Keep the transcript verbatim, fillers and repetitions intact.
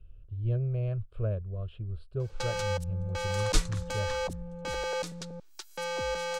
The young man fled while she was still threatening him with an instant gesture.